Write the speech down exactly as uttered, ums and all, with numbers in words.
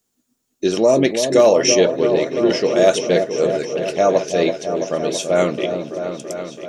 Islamic scholarship was a crucial aspect of the Caliphate from its founding.